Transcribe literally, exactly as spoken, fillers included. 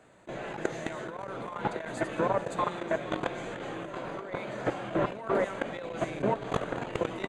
broader context, broader talking about create more accountability within